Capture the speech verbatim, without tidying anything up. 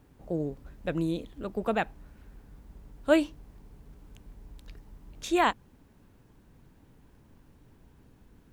กูแบบนี้แล้วกูก็แบบเฮ้ยเชี่ย